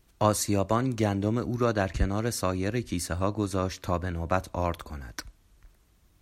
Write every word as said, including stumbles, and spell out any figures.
آسیابان گندم او را در کنار سایر کیسه ها گذاشت تا به نوبت آرد کند.